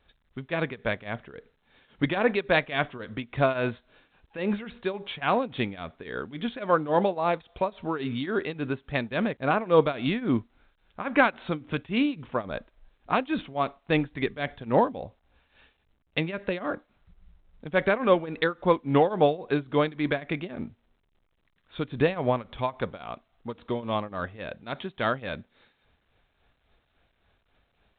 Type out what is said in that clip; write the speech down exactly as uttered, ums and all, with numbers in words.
We've got to get back after it. We got to get back after it because things are still challenging out there. We just have our normal lives, plus we're a year into this pandemic, and I don't know about you, I've got some fatigue from it. I just want things to get back to normal, and yet they aren't. In fact, I don't know when air quote normal is going to be back again. So today I want to talk about what's going on in our head, not just our head,